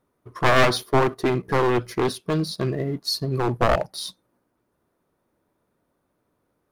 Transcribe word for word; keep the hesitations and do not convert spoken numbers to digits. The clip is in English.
comprise fourteen pillared trispans and eight single vaults.